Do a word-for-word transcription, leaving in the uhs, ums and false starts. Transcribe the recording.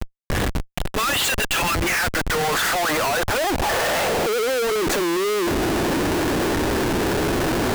most of the time you have the doors fully open, in order to move